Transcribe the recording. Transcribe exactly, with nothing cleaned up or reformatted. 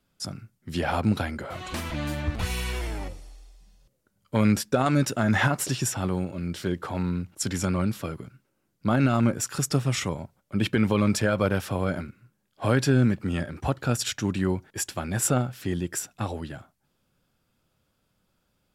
Wir haben reingehört. Und damit ein herzliches Hallo und willkommen zu dieser neuen Folge. Mein Name ist Christopher Shaw und ich bin Volontär bei der V R M. Heute mit mir im Podcast-Studio ist Vanessa Felix Arroya.